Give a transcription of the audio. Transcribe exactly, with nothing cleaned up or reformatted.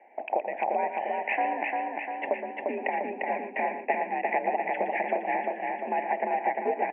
กฎนะครับว่าถ้าชนชนการการการแต่งงานกันระหว่างชนชั้นชนนะมันอาจจะมาจากลูกหลาน